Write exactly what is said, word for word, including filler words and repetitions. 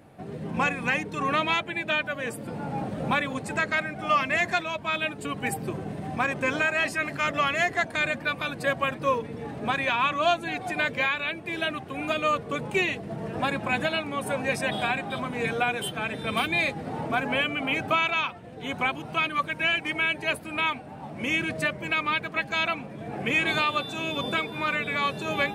మరి రైతు రుణమాఫీని దాటవేస్తూ, మరి ఉచిత కరెంటులో అనేక లోపాలను చూపిస్తూ, మరి తెల్ల రేషన్ కార్డులో అనేక కార్యక్రమాలు చేపడుతూ, మరి ఆ రోజు ఇచ్చిన గ్యారంటీలను తుంగలో తొక్కి మరి ప్రజలను మోసం చేసే కార్యక్రమం ఈ ఎల్ఆర్ఎస్ కార్యక్రమాన్ని మరి మేము మీ ద్వారా ఈ ప్రభుత్వాన్ని ఒకటే డిమాండ్ చేస్తున్నాం. మీరు చెప్పిన మాట ప్రకారం మీరు కావచ్చు, ఉత్తమ్ కుమార్ రెడ్డి కావచ్చు,